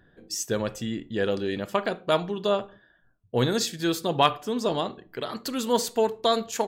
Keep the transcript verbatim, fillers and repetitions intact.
sistematiği yer alıyor yine. Fakat ben burada oynanış videosuna baktığım zaman Gran Turismo Sport'tan çok